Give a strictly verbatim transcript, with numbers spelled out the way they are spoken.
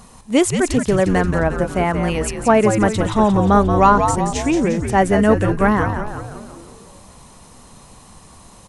This particular member of the family is quite as much at home among rocks and tree roots as in open ground.